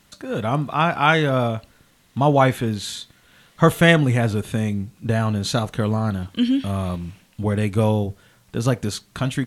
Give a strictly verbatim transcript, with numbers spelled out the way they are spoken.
It's good. I'm. I. I. Uh, my wife is. Her family has a thing down in South Carolina, mm-hmm. um, where they go. There's like this country